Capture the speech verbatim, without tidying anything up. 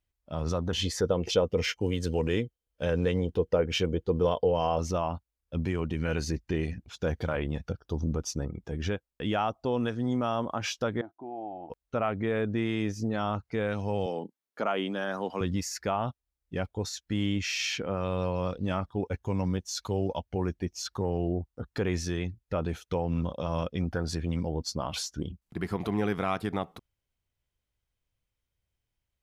zadrží se tam třeba trošku víc vody. Není to tak, že by to byla oáza biodiverzity v té krajině, tak to vůbec není. Takže já to nevnímám až tak jako tragédii z nějakého krajinného hlediska, jako spíš uh, nějakou ekonomickou a politickou krizi tady v tom uh, intenzivním ovocnářství. Kdybychom to měli vrátit na